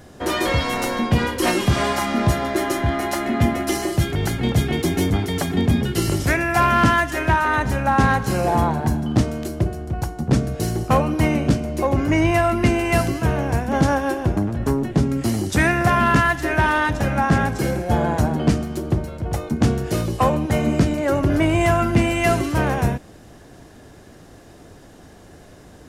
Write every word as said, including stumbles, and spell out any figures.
July, July, July, July. Oh me, oh me, oh me, oh my. July, July, July, July. Oh me, oh me, oh me, oh my.